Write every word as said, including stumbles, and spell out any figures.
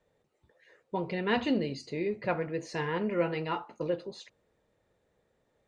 One can imagine these two, covered with sand, running up the little stream.